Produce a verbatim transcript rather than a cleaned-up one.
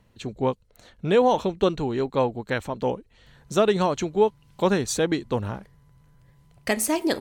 Trung Quốc. Nếu họ không tuân thủ yêu cầu của kẻ phạm tội, gia đình họ Trung Quốc có thể sẽ bị tổn hại. Cảnh sát nhận